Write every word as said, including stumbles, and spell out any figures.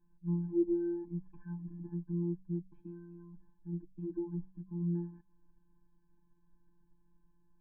Later encountered those material and egoistical men.